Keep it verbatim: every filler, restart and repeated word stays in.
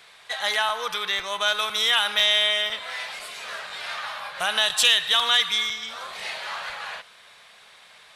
Aya Utu de Gobalomiame Banachet, young like bee.